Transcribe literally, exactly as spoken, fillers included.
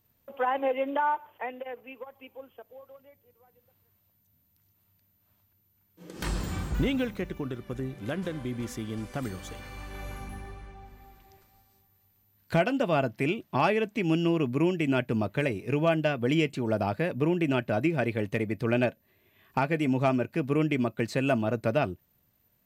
Prime agenda, and uh, we got people support on it. It was in the... நீங்கள் கேட்டுக்கொண்டிருப்பது London பிபிசியின் தமிழோசை. கடந்த வாரத்தில் ஆயிரத்தி முன்னூறு புரூண்டி நாட்டு மக்களை ருவாண்டா வெளியேற்றியுள்ளதாக புரூண்டி நாட்டு அதிகாரிகள் தெரிவித்துள்ளனர். அகதி முகாமிற்கு புரூண்டி மக்கள் செல்ல மறுத்ததால்